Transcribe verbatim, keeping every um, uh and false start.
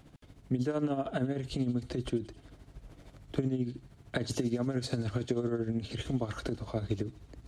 Миллион Америкийн эмэгтэйчүүд түүнийг ажлыг ямар сонирхож өөрөөр нь хэрхэн борхдог тухай хэлв.